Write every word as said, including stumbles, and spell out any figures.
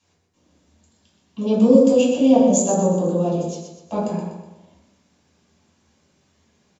Мне было тоже приятно с тобой поговорить. Пока.